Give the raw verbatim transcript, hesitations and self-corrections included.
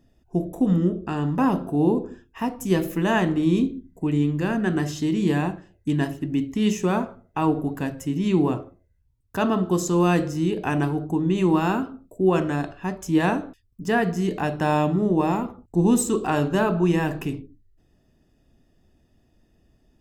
Hukumu ambako hatia fulani kulingana na sheria inathibitishwa au kukatiliwa. Kama mkosoaji anahukumiwa kuwa na hatia, jaji ataamua kuhusu adhabu yake.